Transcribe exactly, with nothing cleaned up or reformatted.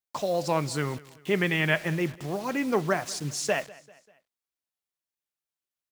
calls on Zoom, him and Anna, and they brought in the refs and said,